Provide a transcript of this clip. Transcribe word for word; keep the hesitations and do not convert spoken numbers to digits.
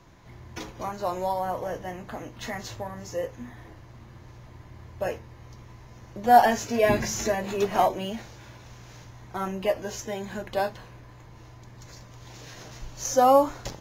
runs on wall outlet, then come, transforms it. But the S D X said he'd help me um, get this thing hooked up. So